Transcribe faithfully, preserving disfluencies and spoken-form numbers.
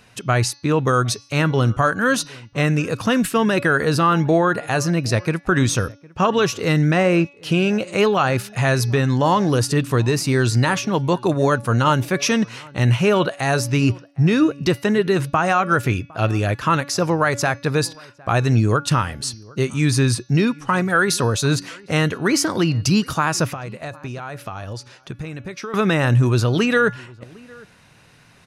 by Spielberg's Amblin Partners, and the acclaimed filmmaker is on board as an executive producer. Published in May, King: A Life has been long-listed for this year's National Book Award for Nonfiction and hailed as the new definitive biography of the iconic civil rights activist by the New York Times. It uses new primary sources and recently declassified F B I files to paint a picture of a man who was a leader